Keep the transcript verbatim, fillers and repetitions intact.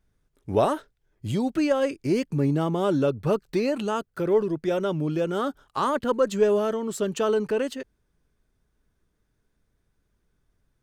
વાહ! યુ.પી.આઈ. એક મહિનામાં લગભગ તેર લાખ કરોડ રૂપિયાના મૂલ્યના આઠ અબજ વ્યવહારોનું સંચાલન કરે છે.